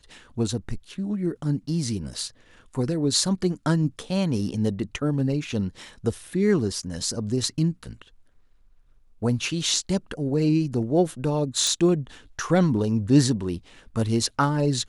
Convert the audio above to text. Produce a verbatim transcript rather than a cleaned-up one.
was a peculiar uneasiness, for there was something uncanny in the determination, the fearlessness of this infant. When she stepped away, the wolf-dog stood trembling visibly, but his eyes